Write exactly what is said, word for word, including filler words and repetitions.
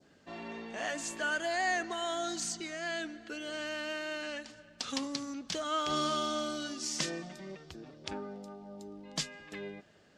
Estaremos siempre juntos.